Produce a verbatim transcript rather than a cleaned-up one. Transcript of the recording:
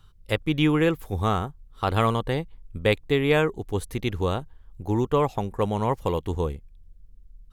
Epidural ফোঁহা সাধাৰণতে বেক্টেৰিয়াৰ উপস্থিতিত হোৱা গুৰুতৰ সংক্ৰমণৰ ফলতো হয়।